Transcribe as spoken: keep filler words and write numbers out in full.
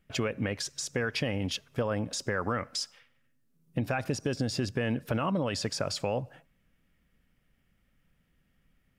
Graduate makes spare change filling spare rooms. In fact, this business has been phenomenally successful.